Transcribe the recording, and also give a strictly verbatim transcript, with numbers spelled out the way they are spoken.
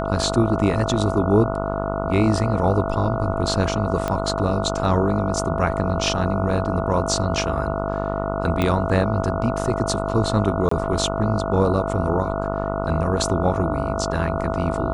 I stood at the edges of the wood, gazing at all the pomp and procession of the foxgloves towering amidst the bracken and shining red in the broad sunshine, and beyond them into deep thickets of close undergrowth where springs boil up from the rock and nourish the water weeds, dank and evil.